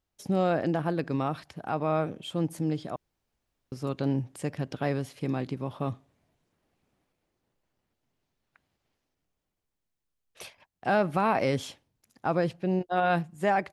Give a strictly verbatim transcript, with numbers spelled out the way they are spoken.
Es nur in der Halle gemacht, aber schon ziemlich auch so dann circa drei bis viermal die Woche. Äh, war ich. Aber ich bin äh, sehr aktiv